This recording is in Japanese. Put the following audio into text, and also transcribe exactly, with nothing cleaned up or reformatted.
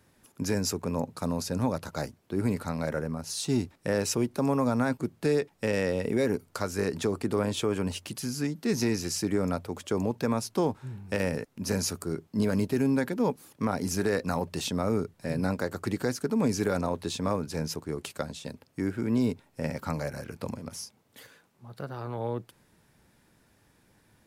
喘息の可能性の方が高いというふうに考えられますし、えー、そういったものがなくて、えー、いわゆる風邪上気道炎症状に引き続いてゼーゼーするような特徴を持ってますと、うん、えー、喘息には似てるんだけど、まあ、いずれ治ってしまう、えー、何回か繰り返すけどもいずれは治ってしまう喘息様気管支炎というふうに、えー、考えられると思います。まあ、ただあの